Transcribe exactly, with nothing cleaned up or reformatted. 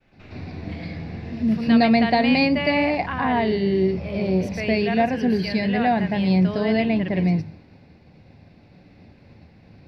Fundamentalmente, al eh, expedir la resolución de levantamiento de la intervención